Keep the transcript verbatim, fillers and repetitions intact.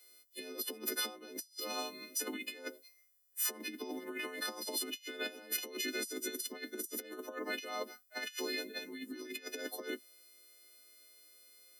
You know, the some of the comments um, that we get from people when we're doing console switch shit, and I told you this, it's, it's, my, it's the favorite part of my job, actually, and, and we really get that quite